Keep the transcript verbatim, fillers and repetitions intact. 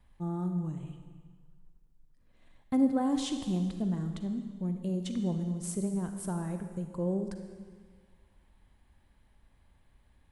long way. And at last she came to the mountain where an aged woman was sitting outside with a gold